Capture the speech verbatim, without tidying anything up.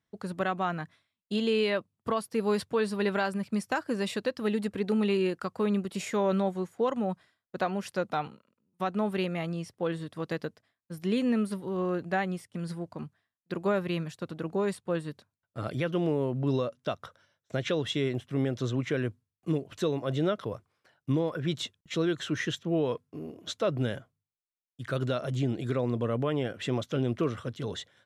звук из барабана, или просто его использовали в разных местах, и за счет этого люди придумали какую-нибудь еще новую форму, потому что там в одно время они используют вот этот с длинным, да, низким звуком, в другое время что-то другое используют. Я думаю, было так. Сначала все инструменты звучали, ну, в целом одинаково, но ведь человек – существо стадное, и когда один играл на барабане, всем остальным тоже хотелось